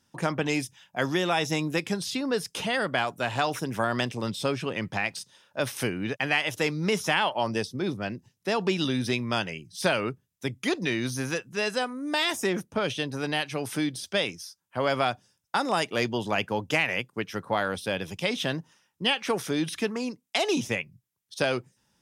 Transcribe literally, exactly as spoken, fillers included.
Companies are realizing that consumers care about the health, environmental, and social impacts of food, and that if they miss out on this movement, they'll be losing money. So the good news is that there's a massive push into the natural food space. However, unlike labels like organic, which require a certification, natural foods can mean anything. So